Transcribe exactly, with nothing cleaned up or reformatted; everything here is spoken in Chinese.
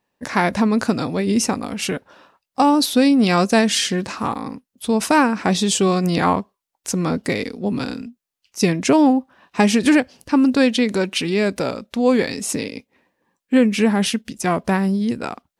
开，他们可能唯一想到的是哦，所以你要在食堂做饭，还是说你要怎么给我们减重，还是就是他们对这个职业的多元性认知还是比较单一的。